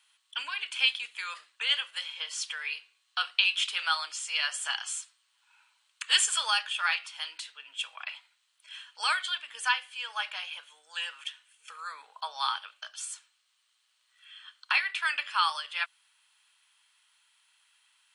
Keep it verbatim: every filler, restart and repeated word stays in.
I'm going to take you through a bit of the history of H T M L and C S S. This is a lecture I tend to enjoy, largely because I feel like I have lived through a lot of this. I returned to college after